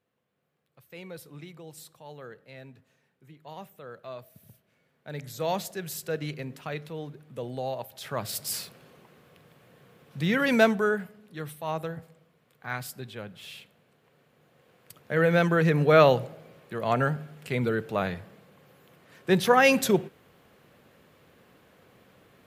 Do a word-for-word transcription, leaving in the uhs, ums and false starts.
a famous legal scholar and the author of an exhaustive study entitled The Law of Trusts. "Do you remember your father?" asked the judge. "I remember him well, Your Honor," came the reply. Then trying to